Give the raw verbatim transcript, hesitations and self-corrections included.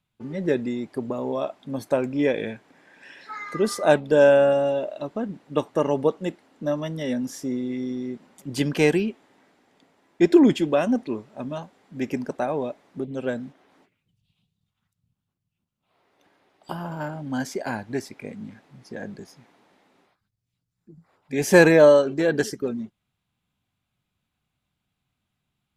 Ini jadi kebawa nostalgia ya. Terus ada apa Dokter Robotnik namanya yang si Jim Carrey itu lucu banget loh, ama bikin ketawa beneran. Ah, masih ada sih kayaknya, masih ada sih. Dia serial, dia ada sequelnya.